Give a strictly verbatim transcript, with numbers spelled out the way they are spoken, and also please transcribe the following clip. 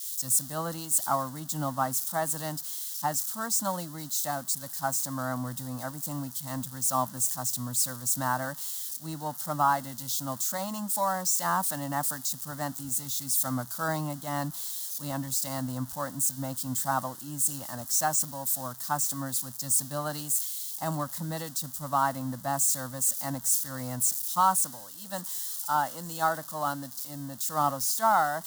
Disabilities. Our regional vice president has personally reached out to the customer, and we're doing everything we can to resolve this customer service matter. We will provide additional training for our staff in an effort to prevent these issues from occurring again. We understand the importance of making travel easy and accessible for customers with disabilities, and we're committed to providing the best service and experience possible. Even uh, in the article on the in the Toronto Star,